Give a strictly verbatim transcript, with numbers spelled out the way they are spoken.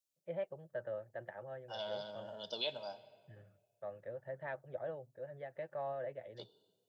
Cái hát cũng tà từa, tạm tạm thôi nhưng mà, kiểu, còn À, tớ biết rồi mà. ừm, còn, kiểu, thể thao cũng giỏi luôn, kiểu, tham gia kéo co, đẩy gậy Thực luôn.